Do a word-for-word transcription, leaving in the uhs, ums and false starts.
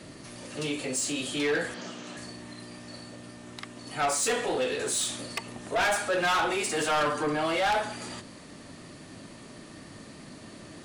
And you can see here how simple it is. Last but not least is our bromeliad.